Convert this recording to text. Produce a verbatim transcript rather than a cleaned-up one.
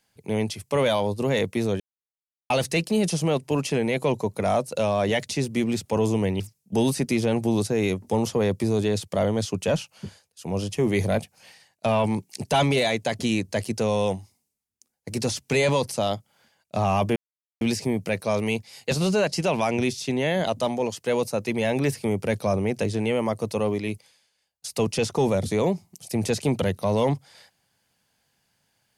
neviem, či v prvej alebo v druhej epizóde. Ale v tej knihe, čo sme odporúčili niekoľkokrát, uh, jak čísť Bibliu s porozumením. Budúci týždeň, v budúcej bonusovej epizóde spravíme súťaž, takže môžete ju vyhrať. Um, tam je aj taký, takýto, takýto sprievodca uh, biblickými prekladmi. Ja som to teda čítal v angličtine a tam bolo sprievodca tými anglickými prekladmi, takže neviem, ako to robili s tou českou verziou, s tým českým prekladom.